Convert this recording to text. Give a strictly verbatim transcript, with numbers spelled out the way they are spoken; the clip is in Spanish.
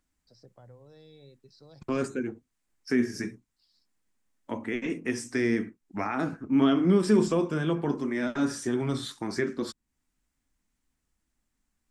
Se separó de, de Soda Todo Stereo. estéreo. Sí, sí, sí. Ok, este, va. A mí me hubiese gustado tener la oportunidad de asistir a algunos de sus conciertos.